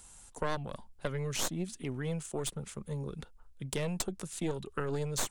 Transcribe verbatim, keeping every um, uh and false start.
Cromwell, having received a reinforcement from England, again took the field early in the